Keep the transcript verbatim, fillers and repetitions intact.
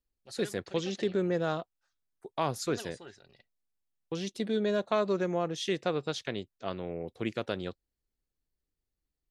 そうですね、ポジティブめな、あ、そうですね。そうですよね。ポジティブめなカードでもあるし、ただ確かに、あの、取り方によって、